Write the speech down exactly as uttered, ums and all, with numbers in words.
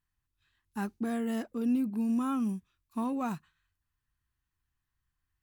Àpẹẹrẹ onígun márùn-ún kan wà.